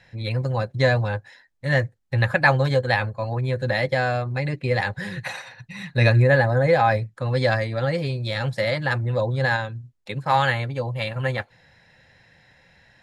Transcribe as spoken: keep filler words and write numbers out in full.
Dạng tôi ngồi tôi chơi mà, thế là chừng nào khách đông tôi vô tôi làm, còn bao nhiêu tôi để cho mấy đứa kia làm. Là gần như đã làm quản lý rồi. Còn bây giờ thì quản lý thì nhà ông sẽ làm nhiệm vụ như là kiểm kho này, ví dụ hàng hôm nay nhập